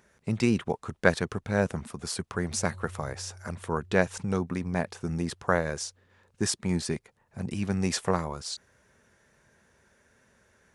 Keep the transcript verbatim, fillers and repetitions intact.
Indeed, what could better prepare them for the supreme sacrifice, and for a death nobly met, than these prayers, this music, and even these flowers?